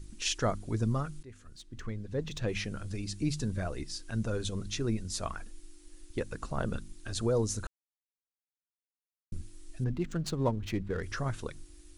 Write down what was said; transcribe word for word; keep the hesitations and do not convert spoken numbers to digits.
which struck with a marked difference between the vegetation of these eastern valleys and those on the Chilean side. Yet the climate, as well as the and the difference of longitude very trifling,